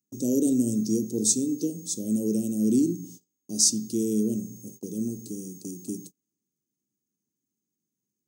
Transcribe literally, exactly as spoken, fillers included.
Hasta ahora el noventa y dos por ciento, se va a inaugurar en abril, así que bueno, esperemos que, que, que